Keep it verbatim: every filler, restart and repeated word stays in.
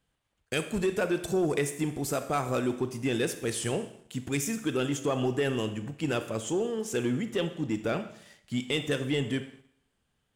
Un coup d'état de trop, estime pour sa part le quotidien L'Expression, qui précise que dans l'histoire moderne du Burkina Faso, c'est le huitième coup d'état qui intervient de